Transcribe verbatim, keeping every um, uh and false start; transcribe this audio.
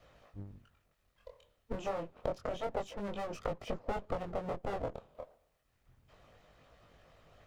Джой, подскажи, почему девушка приходит по любому поводу?